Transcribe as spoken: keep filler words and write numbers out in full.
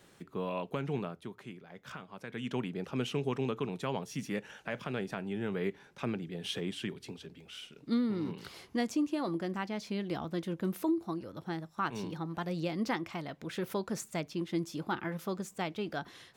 这个观众呢就可以来看哈，在这一周里边他们生活中的各种交往细节来判断一下，您认为他们里边谁是有精神病史。嗯，嗯那今天我们跟大家其实聊的就是跟疯狂有的话题哈、嗯，我们把它延展开来，不是 focus 在精神疾患，而是 focus 在这个